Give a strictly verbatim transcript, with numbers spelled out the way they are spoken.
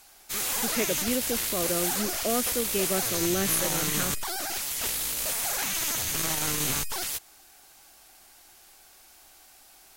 to take a beautiful photo, you also gave us a lesson on how to